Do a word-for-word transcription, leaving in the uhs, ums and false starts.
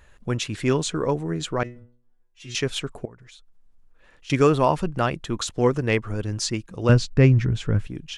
When she feels her ovaries ripen, she shifts her quarters. She goes off at night to explore the neighborhood and seek a less dangerous refuge.